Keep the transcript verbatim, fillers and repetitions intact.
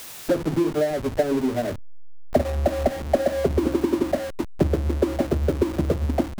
Just a beautiful hours of time to be had.